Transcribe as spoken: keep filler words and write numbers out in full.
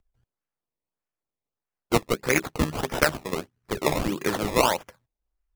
If the case proves successfully, the issue is resolved.